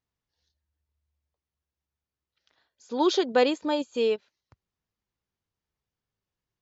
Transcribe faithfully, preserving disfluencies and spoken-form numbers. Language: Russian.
слушать борис моисеев